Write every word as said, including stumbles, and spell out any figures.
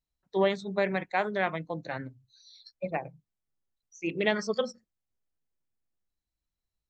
tú vas al supermercado y te la vas encontrando. Es raro. Sí, mira, nosotros,